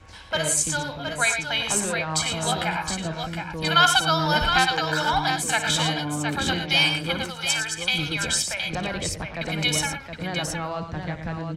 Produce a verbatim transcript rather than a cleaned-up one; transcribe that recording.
But it's still a great place to look at. To look at. You can also go look at the comment section for the big influencers in your space. You can do some